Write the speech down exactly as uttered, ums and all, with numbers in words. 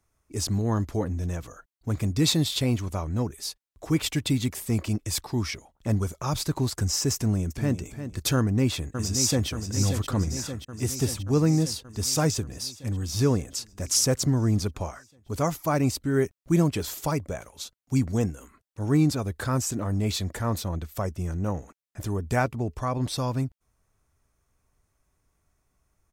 is more important than ever. When conditions change without notice, quick strategic thinking is crucial. And with obstacles consistently impending, determination is essential in overcoming them. It's this willingness, decisiveness, and resilience that sets Marines apart. With our fighting spirit, we don't just fight battles, we win them. Marines are the constant our nation counts on to fight the unknown. And through adaptable problem solving,